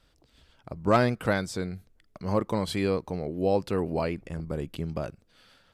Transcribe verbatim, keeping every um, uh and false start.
a Bryan Cranston, mejor conocido como Walter White en Breaking Bad.